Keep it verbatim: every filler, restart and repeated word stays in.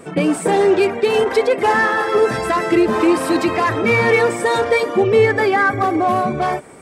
Tem sangue quente de galo, sacrifício de carneiro, e o santo tem comida e água nova.